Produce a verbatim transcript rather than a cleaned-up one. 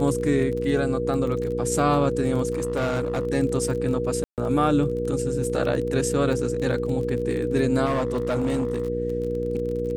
que, que ir anotando lo que pasaba, teníamos que estar atentos a que no pase nada malo. Entonces estar ahí trece horas era como que te drenaba totalmente.